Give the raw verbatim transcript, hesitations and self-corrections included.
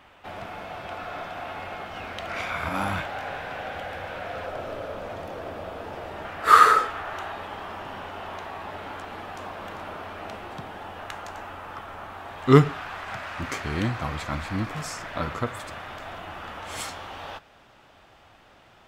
Äh? Okay, da habe ich gar nicht hingepasst. Also köpft.